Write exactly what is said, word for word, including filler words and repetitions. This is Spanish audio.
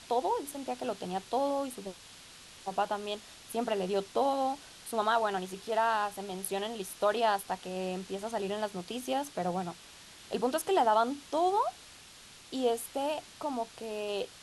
todo, él sentía que lo tenía todo y su papá también siempre le dio todo. Su mamá, bueno, ni siquiera se menciona en la historia hasta que empieza a salir en las noticias, pero bueno, el punto es que le daban todo y este como que